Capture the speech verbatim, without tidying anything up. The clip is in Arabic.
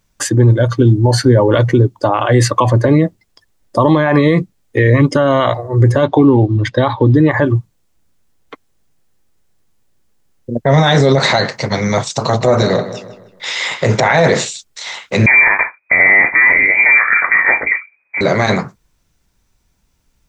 بين الاكل المصري او الاكل بتاع اي ثقافه تانية، طالما يعني ايه إيه، انت بتاكل ومرتاح والدنيا حلوه. انا كمان عايز اقول لك حاجه كمان ما افتكرتها دلوقتي. انت عارف ان الامانه